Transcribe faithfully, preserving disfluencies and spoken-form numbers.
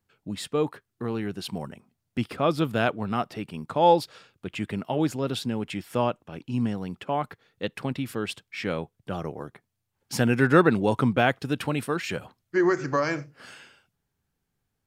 We spoke earlier this morning. Because of that, we're not taking calls, but you can always let us know what you thought by emailing talk at twenty-first show dot org. Senator Durbin, welcome back to the twenty-first Show. Be with you, Brian.